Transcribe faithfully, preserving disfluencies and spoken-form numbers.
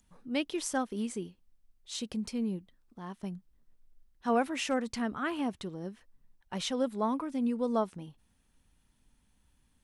Make yourself easy, she continued, laughing. However short a time I have to live, I shall live longer than you will love me.